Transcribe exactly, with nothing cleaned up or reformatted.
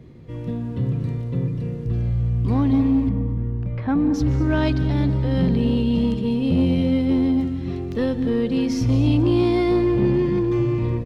Morning comes bright and early here, the birdies singing.